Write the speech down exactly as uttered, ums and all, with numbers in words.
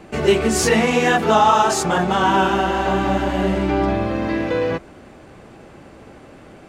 They can say I've lost my mind.